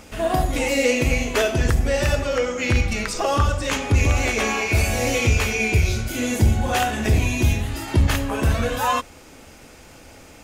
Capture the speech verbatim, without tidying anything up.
But this memory keeps haunting me. She gives me what I need when I'm alive.